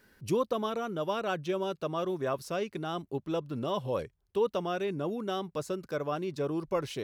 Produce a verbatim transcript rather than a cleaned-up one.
જો તમારા નવા રાજ્યમાં તમારું વ્યાવસાયિક નામ ઉપલબ્ધ ન હોય, તો તમારે નવું નામ પસંદ કરવાની જરૂર પડશે.